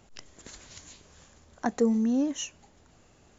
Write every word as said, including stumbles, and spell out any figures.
а ты умеешь